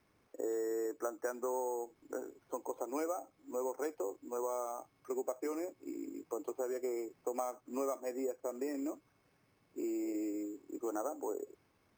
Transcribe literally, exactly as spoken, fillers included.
eh, planteando, eh, son cosas nuevas, nuevos retos, nuevas preocupaciones, y pues entonces había que tomar nuevas medidas también, ¿no? Y, y pues nada, pues